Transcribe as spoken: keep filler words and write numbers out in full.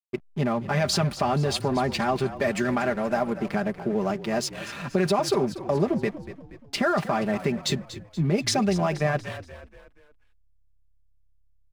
you know, I have some fondness for my childhood bedroom. I don't know, that would be kind of cool, I guess. But it's also a little bit terrifying, I think, to make something like that